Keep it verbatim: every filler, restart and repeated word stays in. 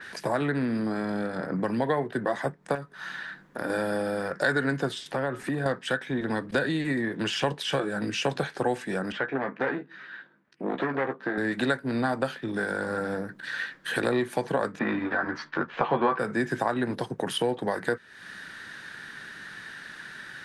تتعلم آه، البرمجة وتبقى حتى آه، قادر ان انت تشتغل فيها بشكل مبدئي، مش شرط ش... يعني مش شرط احترافي، يعني بشكل مبدئي، وتقدر يجيلك منها دخل آه، خلال فترة قد ايه، يعني تاخد وقت قد ايه تتعلم وتاخد كورسات وبعد كده